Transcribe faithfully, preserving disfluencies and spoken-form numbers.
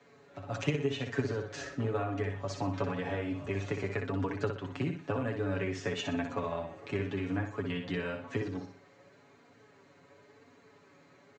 A kérdések között nyilván ugye azt mondtam, hogy a helyi értékeket domborítottuk ki, de van egy olyan része is ennek a kérdőívnek, hogy egy Facebook